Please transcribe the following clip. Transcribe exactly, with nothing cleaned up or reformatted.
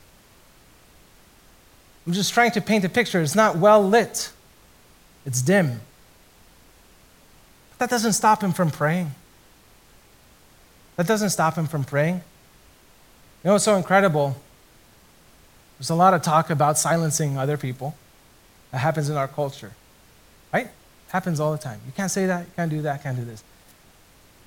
I'm just trying to paint a picture. It's not well lit. It's dim. But that doesn't stop him from praying. That doesn't stop him from praying. You know what's so incredible? There's a lot of talk about silencing other people. That happens in our culture, right? Happens all the time. You can't say that, you can't do that, can't do this.